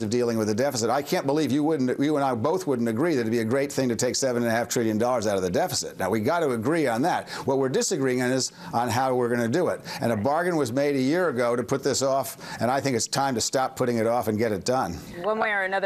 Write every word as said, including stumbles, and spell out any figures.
of dealing with the deficit. I can't believe you wouldn't, you and I both wouldn't agree that it'd be a great thing to take seven and a half trillion dollars out of the deficit. Now, we got to agree on that. What we're disagreeing on is on how we're going to do it. And a bargain was made a year ago to put this off, and I think it's time to stop putting it off and get it done. One way or another.